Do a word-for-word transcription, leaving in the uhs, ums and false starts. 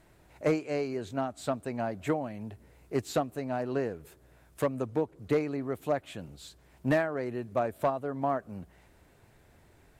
A A is not something I joined, it's something I live. From the book Daily Reflections, narrated by Father Martin.